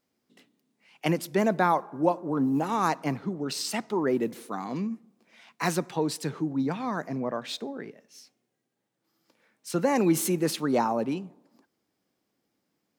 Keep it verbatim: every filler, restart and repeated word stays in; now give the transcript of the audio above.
And it's been about what we're not and who we're separated from, as opposed to who we are and what our story is. So then we see this reality